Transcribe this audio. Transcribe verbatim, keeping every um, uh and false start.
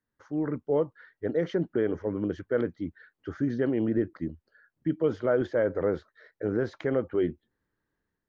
full report and action plan from the municipality to fix them immediately. People's lives are at risk, and this cannot wait.